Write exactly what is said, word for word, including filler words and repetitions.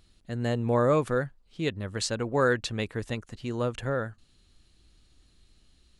And then, moreover, he had never said a word to make her think that he loved her.